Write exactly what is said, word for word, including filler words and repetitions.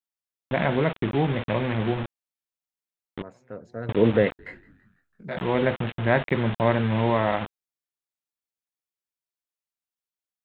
لا انا بقول لك هجوم، احنا قلنا هجوم. بس سمعتك تقول باك. لا بقول لك مش متأكد من حوار ان هو